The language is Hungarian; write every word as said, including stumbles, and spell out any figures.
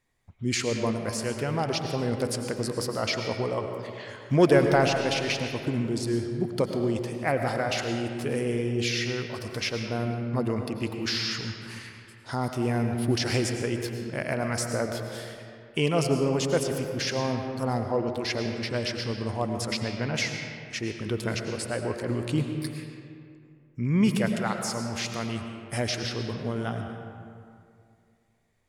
műsorban beszéltél már, és nekem nagyon tetszettek azok az adások, ahol a modern társkeresésnek a különböző buktatóit, elvárásait, és adott esetben nagyon tipikus, hát ilyen furcsa helyzeteit elemezted. Én azt gondolom, hogy specifikusan talán a hallgatóságunk is elsősorban a harmincas, negyvenes, és egyébként ötvenes korosztályból kerül ki. Miket látsz a mostani, elsősorban online